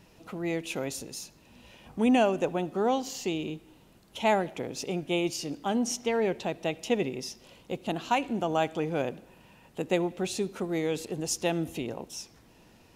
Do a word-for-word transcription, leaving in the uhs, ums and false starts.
career choices. We know that when girls see characters engaged in unstereotyped activities, it can heighten the likelihood that they will pursue careers in the STEM fields.